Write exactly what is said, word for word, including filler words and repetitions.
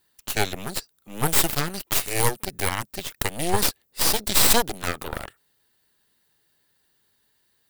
کھیلہِ منٛز مُنصِفانہٕ کھیل تہٕ دیانتٕچ کمی ٲس سیٚدِ سیٚود ناگوار